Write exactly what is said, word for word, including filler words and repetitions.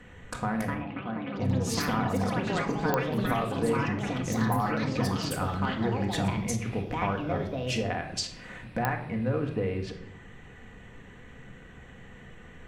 Kleiner style, which is before improvisation in modern sense um, really become an integral part of jazz. Back in those days,